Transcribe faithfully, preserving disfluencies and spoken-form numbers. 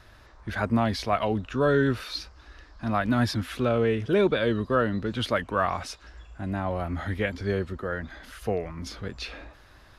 We've had nice like old droves and like nice and flowy, a little bit overgrown, but just like grass. And now um, we're getting to the overgrown fawns, which